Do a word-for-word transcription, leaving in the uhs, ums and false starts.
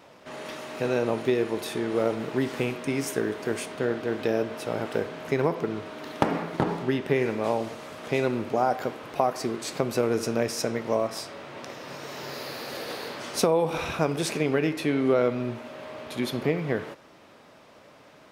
And then I'll be able to um, repaint these. They're, they're, they're, they're dead, so I have to clean them up and repaint them. I'll paint them black epoxy, which comes out as a nice semi-gloss. So I'm just getting ready to, um, to do some painting here.